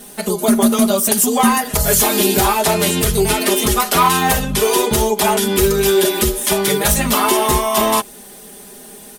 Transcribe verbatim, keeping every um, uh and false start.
Tu cuerpo todo sensual, esa mirada me despierta una atracción fatal, provocante, que me hace mal.